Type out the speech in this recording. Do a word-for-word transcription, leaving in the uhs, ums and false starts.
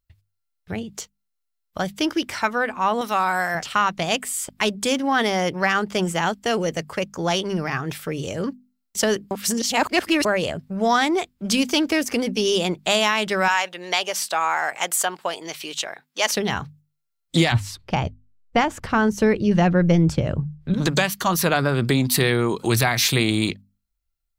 Great. Well, I think we covered all of our topics. I did want to round things out, though, with a quick lightning round for you. So for you, one, do you think there's going to be an A I-derived megastar at some point in the future? Yes or no? Yes. Okay. Best concert you've ever been to? The best concert I've ever been to was actually